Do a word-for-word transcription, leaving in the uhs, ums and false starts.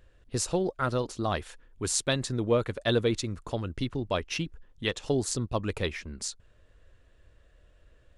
His whole adult life was spent in the work of elevating the common people by cheap yet wholesome publications.